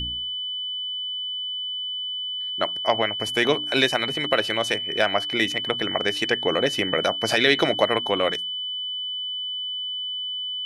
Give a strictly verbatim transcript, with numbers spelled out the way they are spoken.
No, ah, bueno, pues te digo, el de Sanare sí me pareció, no sé, y además que le dicen creo que el mar de siete colores, y en verdad, pues ahí le vi como cuatro colores.